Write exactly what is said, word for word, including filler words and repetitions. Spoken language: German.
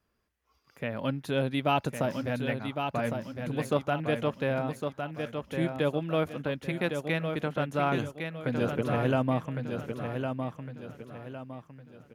Okay, und äh, die Wartezeiten okay, werden länger. Die Wartezeiten werden du musst doch dann wird doch der, musst doch dann wird doch der Typ, der rumläuft und dein Ticket scannt, wird doch dann sagen, können Sie das bitte heller machen, können Sie das bitte heller machen, können Sie das bitte heller machen.